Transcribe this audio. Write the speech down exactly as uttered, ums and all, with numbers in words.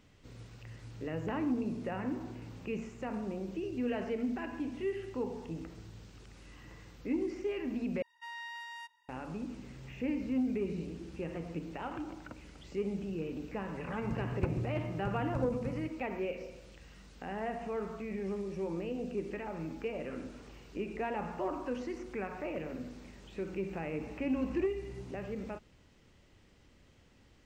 Las imitan que San Mentillo las empaqui sus coquilles. Un servibel chez une bégique respectable sentit qu'un grand quatrepet davant la rompes escaliers. Eh, fortunosament que trabuqueron e qu'à la porta s'esclaferon, ce que faet que lo trut la gent